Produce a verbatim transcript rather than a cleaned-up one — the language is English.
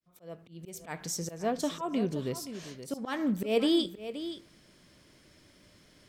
for the previous practices as well. So how do you do this? So one very, very